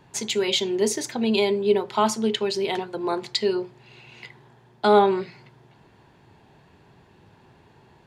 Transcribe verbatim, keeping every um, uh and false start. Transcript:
situation. This is coming in, you know, possibly towards the end of the month too. Um,